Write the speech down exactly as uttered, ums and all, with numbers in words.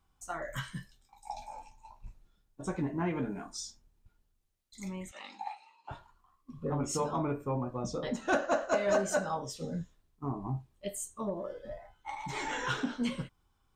Sorry. That's like an, not even an ounce. Amazing. I'm gonna fill. I'm gonna fill my glass up. I barely smell the store. Oh. It's oh.